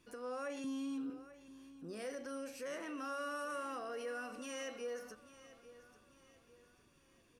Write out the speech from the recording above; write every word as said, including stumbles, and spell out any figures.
Twoim, niech duszę moją w niebie